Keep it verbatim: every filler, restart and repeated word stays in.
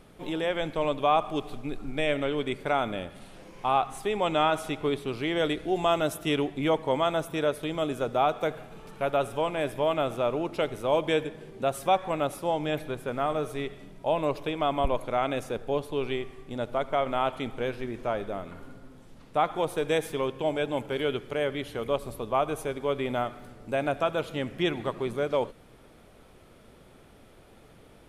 Ili eventualno dva put dnevno ljudi hrane. A svi monasi koji su živjeli u manastiru i oko manastira su imali zadatak kada zvone zvona za ručak, za objed, da svako na svom mjestu se nalazi, ono što ima malo hrane se posluži i na takav način preživi taj dan. Tako se desilo u tom jednom periodu pre više od osamsto dvadeset godina, da je na tadašnjem pirgu, kako izgledao